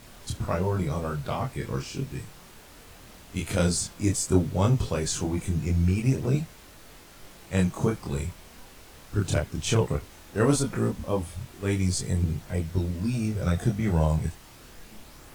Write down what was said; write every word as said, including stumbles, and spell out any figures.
It's a priority on our docket, or should be. Because it's the one place where we can immediately and quickly protect the children. There was a group of ladies in, I believe, and I could be wrong,